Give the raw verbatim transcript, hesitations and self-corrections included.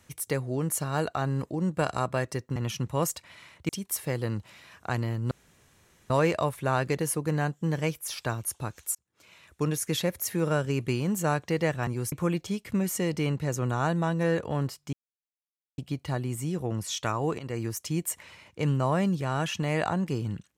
der hohen Zahl an unbearbeiteten Rheinischen Post, Justizfällen, eine Neuauflage des sogenannten Rechtsstaatspakts. Bundesgeschäftsführer Rebehn sagte, der Rhein-Justiz-Politik müsse den Personalmangel und die Digitalisierungsstau in der Justiz im neuen Jahr schnell angehen.